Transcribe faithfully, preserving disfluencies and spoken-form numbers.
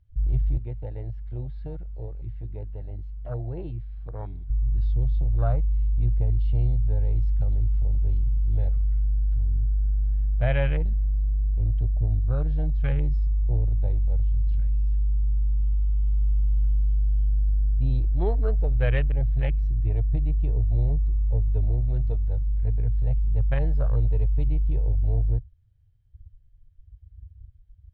If you get the lens closer or if you get the lens away from the source of light, you can change the rays coming from the mirror from parallel into convergent rays or divergent rays. The movement of the red reflex, the rapidity of move of the movement of the red reflex depends on the rapidity of movement